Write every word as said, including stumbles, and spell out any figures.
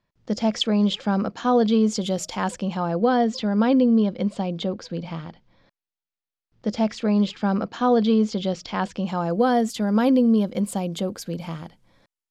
The text ranged from apologies to just asking how I was to reminding me of inside jokes we'd had. The text ranged from apologies to just asking how I was to reminding me of inside jokes we'd had.